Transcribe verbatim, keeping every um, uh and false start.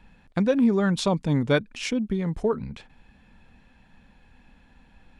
And then he learned something that should be important.